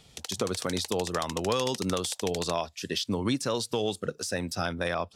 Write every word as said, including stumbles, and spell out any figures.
just over twenty stores around the world. And those stores are traditional retail stores, but at the same time, they are